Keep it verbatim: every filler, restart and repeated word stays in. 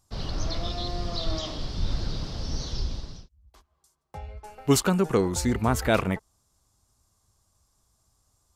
Buscando producir más carne